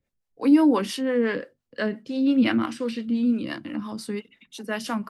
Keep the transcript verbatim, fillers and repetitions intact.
我因为我是，呃，第一年嘛，硕士第一年，然后所以是在上